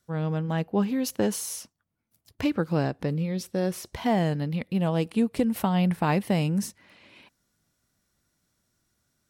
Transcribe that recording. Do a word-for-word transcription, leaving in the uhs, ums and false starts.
room and like, well, here's this paperclip and here's this pen and here, you know, like you can find five things